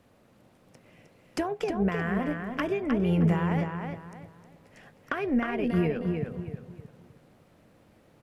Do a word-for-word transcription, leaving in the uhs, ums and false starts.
Don't get Don't mad. Get mad. I didn't I mean didn't that. that. I'm mad I'm at mad you. At you.